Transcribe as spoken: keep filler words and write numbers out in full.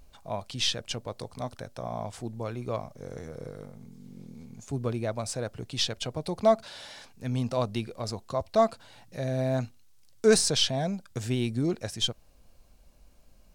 a kisebb csapatoknak, tehát a futballliga, futballligában szereplő kisebb csapatoknak, mint addig azok kaptak. Összesen végül, ezt is a